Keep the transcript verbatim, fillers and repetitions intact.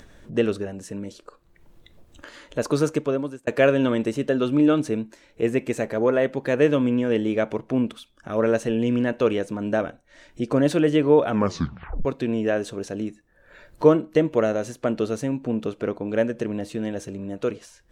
de los grandes en México. Las cosas que podemos destacar del noventa y siete al dos mil once es de que se acabó la época de dominio de liga por puntos, ahora las eliminatorias mandaban, y con eso les llegó a más oportunidad de sobresalir, con temporadas espantosas en puntos pero con gran determinación en las eliminatorias.